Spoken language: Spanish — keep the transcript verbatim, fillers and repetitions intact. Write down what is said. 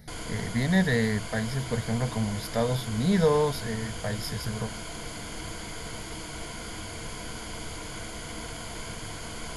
Eh, viene de países, por ejemplo, como Estados Unidos, eh, países europeos.